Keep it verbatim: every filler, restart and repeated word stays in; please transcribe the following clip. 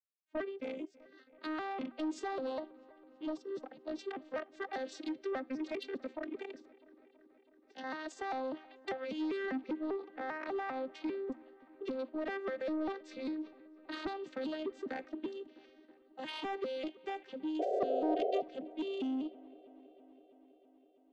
forty days, I am solo. Most of my was not for us to do representations for forty days. Uh, so, every year people are allowed to do whatever they want to. Um, for links, that could be a habit, that could be food, it could be